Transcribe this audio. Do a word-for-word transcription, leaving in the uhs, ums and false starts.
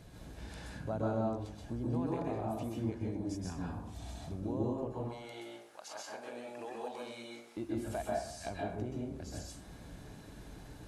But um, we know that there are a few headwinds now. The world economy, what's happening globally, it affects everything.